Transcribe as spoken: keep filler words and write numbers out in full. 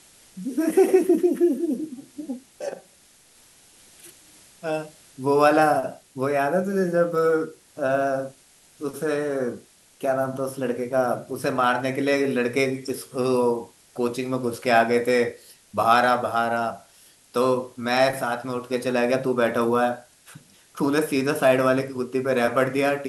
हाँ, वो वाला, वो याद है तुझे जब अ, उसे, क्या नाम था उस लड़के का, उसे मारने के लिए लड़के इस कोचिंग में घुस के आ गए थे, बाहर आ बाहर आ, तो मैं साथ में उठ के चला गया, तू बैठा हुआ है, तूने सीधा साइड वाले की कुत्ती पे रैपट दिया,